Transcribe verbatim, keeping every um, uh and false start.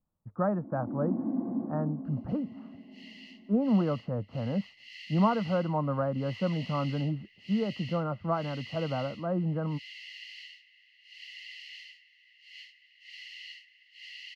greatest athletes, and competes in wheelchair tennis. You might have heard him on the radio so many times, and he's here to join us right now to chat about it. Ladies and gentlemen,